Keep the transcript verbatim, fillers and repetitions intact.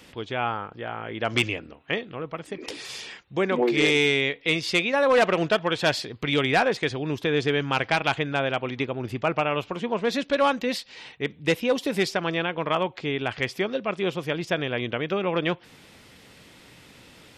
pues ya, ya irán viniendo, ¿eh? ¿No le parece? Bueno, Muy que bien. Enseguida le voy a preguntar por esas prioridades que según ustedes deben marcar la agenda de la política municipal para los próximos meses, pero antes, eh, decía usted esta mañana, Conrado, que la gestión del Partido Socialista en el Ayuntamiento de Logroño